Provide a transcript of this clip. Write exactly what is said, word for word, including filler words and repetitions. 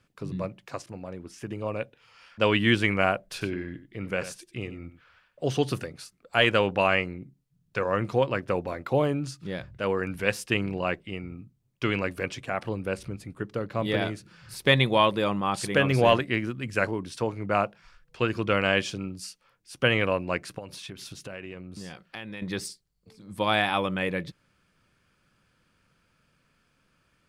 because mm. a bunch of customer money was sitting on it. They were using that to invest in all sorts of things. A, they were buying their own coin, like they were buying coins. Yeah. They were investing like in doing like venture capital investments in crypto companies. Yeah. Spending wildly on marketing. Spending wildly, exactly what we were just talking about. Political donations, spending it on like sponsorships for stadiums. Yeah. And then just via Alameda.